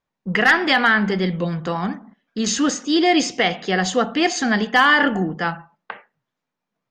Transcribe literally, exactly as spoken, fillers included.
Grande amante del bon ton, il suo stile rispecchia la sua personalità arguta.